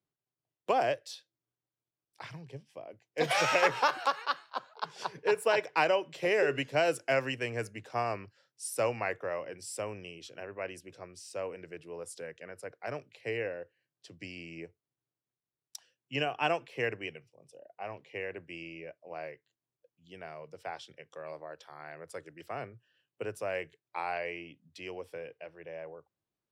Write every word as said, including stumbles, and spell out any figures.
but I don't give a fuck. It's like, it's like, I don't care because everything has become so micro and so niche and everybody's become so individualistic. And it's like, I don't care to be, you know, I don't care to be an influencer. I don't care to be like, you know, the fashion it girl of our time. It's like, it'd be fun, but it's like, I deal with it every day. I work